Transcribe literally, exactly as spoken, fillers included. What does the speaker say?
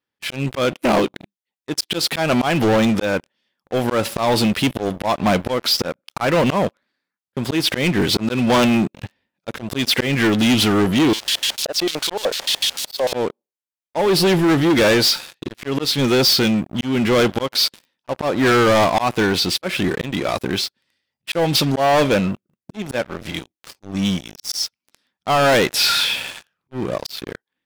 But, you know, it's just kind of mind-blowing that over a thousand people bought my books that I don't know, complete strangers. And then when a complete stranger leaves a review, that's even cooler. So always leave a review, guys. If you're listening to this and you enjoy books, help out your uh, authors, especially your indie authors. Show them some love and leave that review, please. All right. Who else here?